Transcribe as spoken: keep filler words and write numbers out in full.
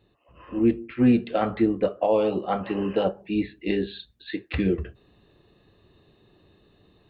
Retreat until the oil, until the peace is secured.